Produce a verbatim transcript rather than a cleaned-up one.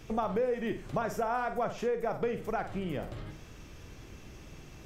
Mameire, mas a água chega bem fraquinha.